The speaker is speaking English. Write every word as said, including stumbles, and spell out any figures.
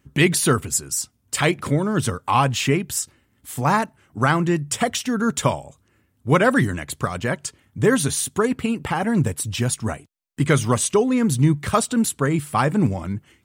Big surfaces, tight corners, or odd shapes, flat, rounded, textured, or tall. Whatever your next project, there's a spray paint pattern that's just right. Because Rust-Oleum's new Custom Spray five in one